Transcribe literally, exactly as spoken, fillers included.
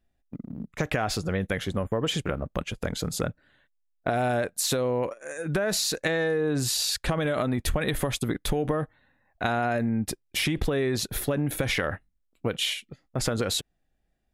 Kick-Ass is the main thing she's known for, but she's been in a bunch of things since then. Uh, so this is coming out on the twenty-first of October, and she plays Flynn Fisher, which that sounds like a